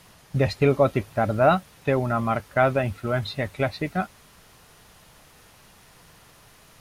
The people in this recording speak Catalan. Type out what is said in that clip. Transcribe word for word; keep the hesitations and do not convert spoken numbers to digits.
D'estil gòtic tardà, té una marcada influència clàssica.